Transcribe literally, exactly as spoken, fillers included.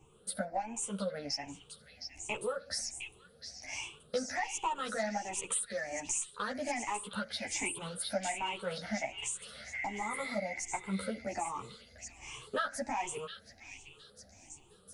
For one simple reason. It works. Impressed by my grandmother's experience, I began acupuncture treatments for my migraine headaches, and now the headaches are completely gone. Not surprising.